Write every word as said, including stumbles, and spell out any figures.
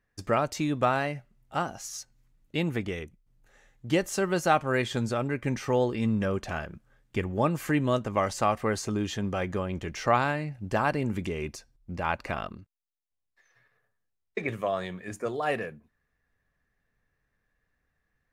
is brought to you by us, Invigate. Get service operations under control in no time. Get one free month of our software solution by going to try dot invigate dot com. Ticket volume is delighted